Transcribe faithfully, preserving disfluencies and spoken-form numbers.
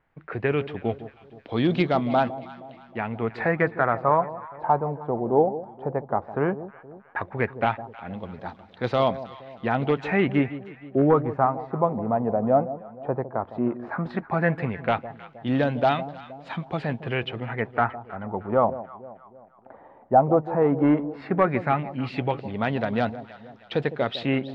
그대로 두고 보유기간만 양도 차익에 따라서 자동적으로 최대값을 바꾸겠다라는 겁니다. 그래서 양도 차익이 오억 이상 십억 미만이라면 최대값이 삼십 퍼센트니까 일 년당 삼 퍼센트를 적용하겠다라는 거고요. 양도 차익이 십억 이상 이십억 미만이라면 최대값이